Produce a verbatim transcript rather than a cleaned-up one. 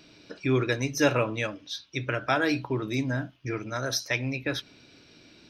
Hi organitza reunions, i prepara i coordina jornades tècniques.